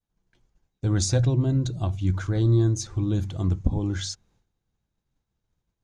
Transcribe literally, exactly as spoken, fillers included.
The resettlement of Ukrainians who lived on the Polish side.